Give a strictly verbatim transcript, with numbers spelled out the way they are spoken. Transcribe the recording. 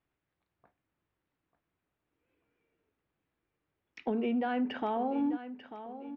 Und in deinem Traum, und in deinem Traum